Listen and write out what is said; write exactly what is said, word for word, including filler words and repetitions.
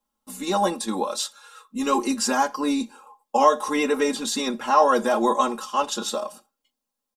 revealing to us, you know, exactly our creative agency and power that we're unconscious of.